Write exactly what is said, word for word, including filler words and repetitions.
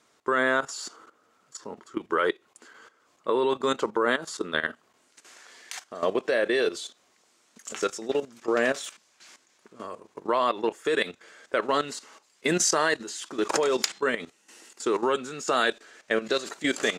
brass. It's a little too bright. A little glint of brass in there. Uh, what that is, is that's a little brass uh, rod, a little fitting that runs inside the, the coiled spring. So it runs inside and does a few things.